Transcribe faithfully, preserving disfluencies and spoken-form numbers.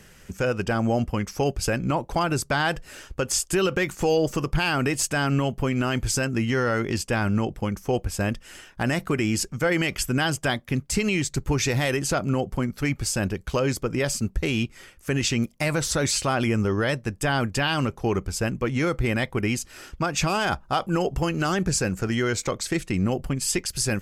Further down one point four percent, not quite as bad, but still a big fall for the pound. It's down zero point nine percent. The euro is down zero point four percent. And equities, very mixed. The Nasdaq continues to push ahead. It's up zero point three percent at close, but the S and P finishing ever so slightly in the red. The Dow down a quarter percent, but European equities much higher, up zero point nine percent for the Euro Stoxx fifty, zero point six percent